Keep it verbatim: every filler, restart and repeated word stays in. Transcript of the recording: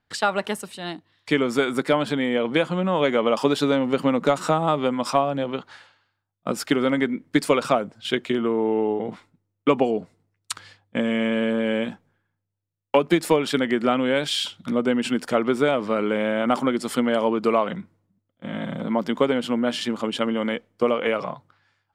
עכשיו לכסף ש... כאילו, זה, זה כמה שאני ארוויח ממנו, רגע, אבל החודש הזה אני ארוויח ממנו ככה, ומחר אני ארוויח... אז כאילו, זה נגיד פיטפול אחד, שכאילו, לא ברור. עוד פיטפול שנגיד לנו יש, אני לא יודע אם מישהו נתקל בזה, אבל אנחנו נגיד סופרים איי אר אר בדולרים. אמרתי קודם, יש לנו מאה שישים וחמישה מיליון דולר איי אר אר.